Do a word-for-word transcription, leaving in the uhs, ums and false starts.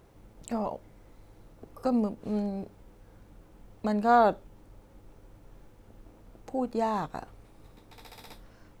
ก็ก็มันมันก็พูดยากอะ